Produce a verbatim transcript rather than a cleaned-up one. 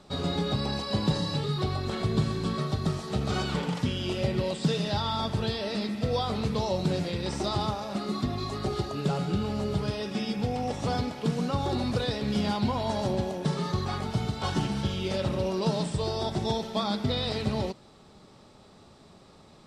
El cielo se abre cuando me besas, las nubes dibujan tu nombre, mi amor, y cierro los ojos pa' que no